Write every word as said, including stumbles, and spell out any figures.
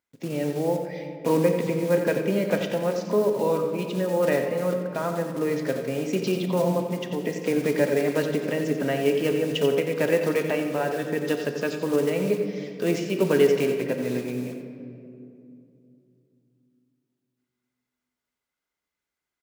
ती हैं, वो प्रोडक्ट डिलीवर करती हैं कस्टमर्स को और बीच में वो रहते हैं और काम एम्प्लॉइज़ करते हैं। इसी चीज़ को हम अपने छोटे स्केल पे कर रहे हैं, बस डिफरेंस इतना ही है कि अभी हम छोटे पे कर रहे हैं, थोड़े टाइम बाद में फिर जब सक्सेसफुल हो जाएँगे, तो इसी को बड़े स्केल पे करने लगेंगे।